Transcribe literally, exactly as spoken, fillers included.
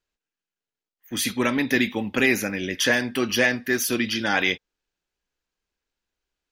Fu sicuramente ricompresa nelle cento gentes originarie.